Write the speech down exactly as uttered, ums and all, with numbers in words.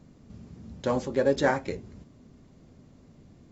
Don't forget a jacket.